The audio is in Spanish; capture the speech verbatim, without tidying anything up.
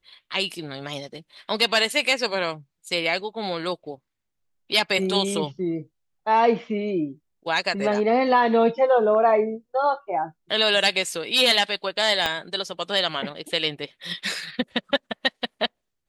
Ay, que no, imagínate. Aunque parece que eso, pero sería algo como loco y Sí, apestoso. sí. Ay, sí. ¿Te Guácatela. imaginas en la noche el olor ahí? No, qué asco. El olor a queso. Y en la pecueca de la, de los zapatos de la mano. Excelente.